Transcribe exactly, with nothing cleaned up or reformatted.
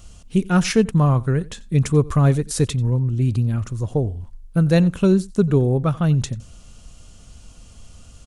He ushered Margaret into a private sitting room leading out of the hall, and then closed the door behind him.